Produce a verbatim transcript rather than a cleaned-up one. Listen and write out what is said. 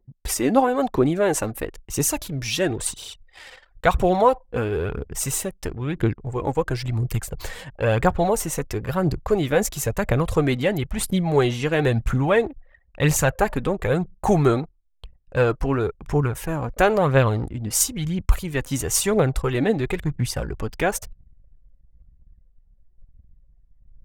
c'est énormément de connivence en fait. Et c'est ça qui me gêne aussi. Car pour moi, euh, c'est cette... Vous voyez que on voit, on voit que je lis mon texte. Euh, car pour moi, c'est cette grande connivence qui s'attaque à notre média, ni plus ni moins. J'irais même plus loin. Elle s'attaque donc à un commun euh, pour, le, pour le faire tendre vers une, une simili-privatisation entre les mains de quelques puissants. Le podcast